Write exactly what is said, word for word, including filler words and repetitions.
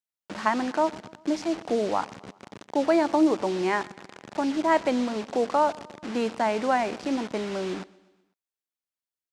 สุดท้ายมันก็ไม่ใช่กูอ่ะกูก็ยังต้องอยู่ตรงเนี้ยคนที่ได้เป็นมึงกูก็ดีใจด้วยที่มันเป็นมึง